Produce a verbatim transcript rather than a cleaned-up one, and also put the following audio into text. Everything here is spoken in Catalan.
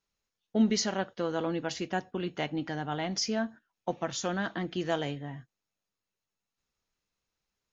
Un vicerector de la Universitat Politècnica de València o persona en qui delegue.